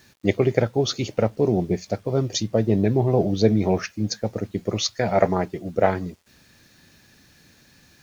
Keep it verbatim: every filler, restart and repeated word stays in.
Několik rakouských praporů by v takovém případě nemohlo území Holštýnska proti pruské armádě ubránit.